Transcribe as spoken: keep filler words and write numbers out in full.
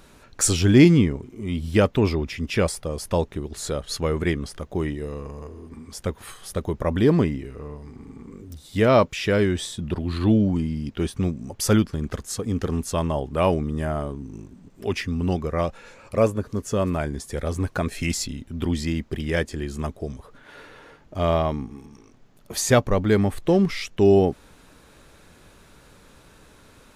К сожалению, я тоже очень часто сталкивался в свое время с такой, с, так, с такой проблемой. Я общаюсь, дружу, и, то есть, ну, абсолютно интер, интернационал, да, у меня очень много ra- разных национальностей, разных конфессий, друзей, приятелей, знакомых. А, вся проблема в том, что